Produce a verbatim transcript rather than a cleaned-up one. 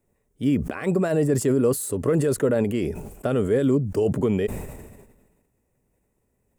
ఈ bank manager చెవిలో శుభ్రం చేసుకోవడానికి తన వేలు దోపుకుంది.